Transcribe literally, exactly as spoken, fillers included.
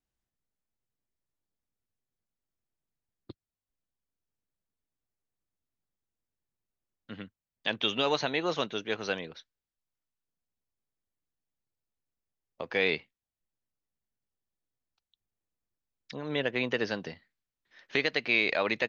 Ujú. ¿En tus nuevos amigos o en tus viejos amigos? Ok. Mm, Mira, qué interesante. Fíjate que ahorita